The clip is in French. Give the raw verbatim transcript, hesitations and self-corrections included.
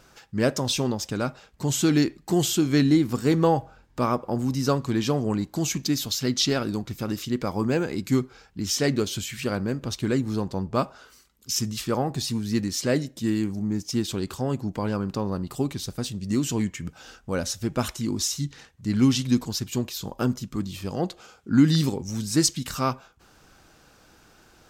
Mais attention dans ce cas-là, concevez-les, concevez-les vraiment par, en vous disant que les gens vont les consulter sur SlideShare et donc les faire défiler par eux-mêmes et que les slides doivent se suffire elles-mêmes parce que là, ils ne vous entendent pas. C'est différent que si vous faisiez des slides que vous mettiez sur l'écran et que vous parliez en même temps dans un micro et que ça fasse une vidéo sur YouTube. Voilà, ça fait partie aussi des logiques de conception qui sont un petit peu différentes. Le livre vous expliquera